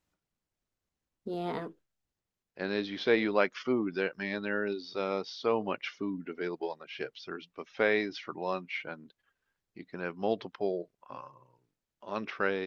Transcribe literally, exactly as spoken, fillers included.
Yeah. And as you say, you like food. There, man, there is uh, so much food available on the ships. There's buffets for lunch, and you can have multiple uh, entrees